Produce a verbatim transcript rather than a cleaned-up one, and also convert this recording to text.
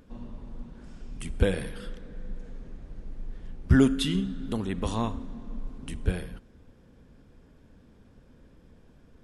du Père, blotti dans les bras du Père.